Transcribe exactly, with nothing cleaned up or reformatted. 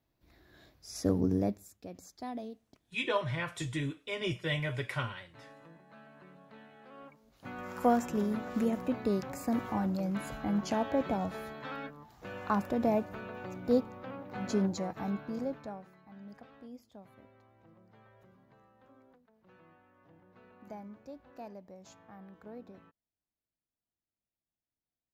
So let's get started. You don't have to do anything of the kind. Firstly, we have to take some onions and chop it off. After that, take ginger and peel it off and make a paste of it. Then take calabash and grate it.